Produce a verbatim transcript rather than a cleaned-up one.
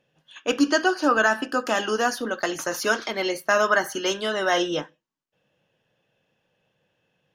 Epíteto geográfico que alude a su localización en el estado brasileño de Bahía.